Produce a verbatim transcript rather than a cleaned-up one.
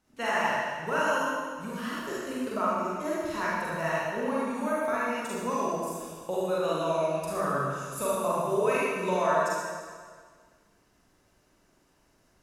that, well, you have to think about the impact of that on your financial goals over the long term. So avoid large